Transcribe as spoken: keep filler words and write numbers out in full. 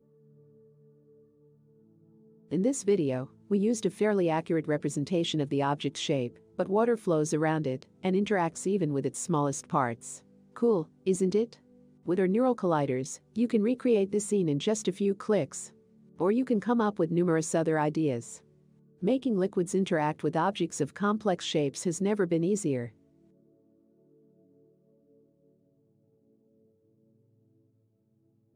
In this video, we used a fairly accurate representation of the object's shape, but water flows around it and interacts even with its smallest parts. Cool, isn't it? With our neural colliders, you can recreate this scene in just a few clicks. Or you can come up with numerous other ideas. Making liquids interact with objects of complex shapes has never been easier.